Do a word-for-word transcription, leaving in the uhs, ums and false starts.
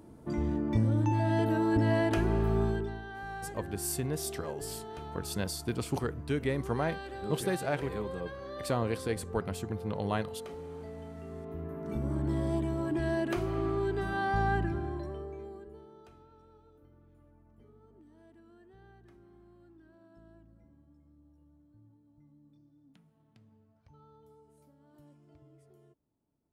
Of the Sinistrals voor de S N E S. Dit was vroeger de game voor mij. Heel Nog steeds eigenlijk. Heel dope. Ik zou een rechtstreekse port naar Super Nintendo Online als...